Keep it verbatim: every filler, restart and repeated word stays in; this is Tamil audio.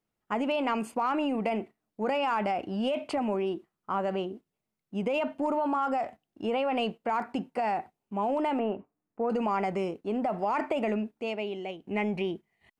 அதுவே நாம் சுவாமியுடன் உரையாட ஏற்ற மொழி. ஆகவே இதயபூர்வமாக இறைவனை பிரார்த்திக்க மௌனமே போதுமானது. எந்த வார்த்தைகளும் தேவையில்லை. நன்றி.